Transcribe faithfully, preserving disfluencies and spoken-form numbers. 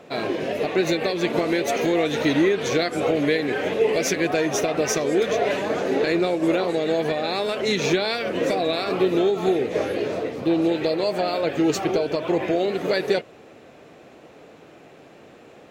Apresentar os equipamentos que foram adquiridos, já com convênio com a Secretaria de Estado da Saúde, é inaugurar uma nova ala e já falar do novo, do, da nova ala que o hospital está propondo, que vai ter a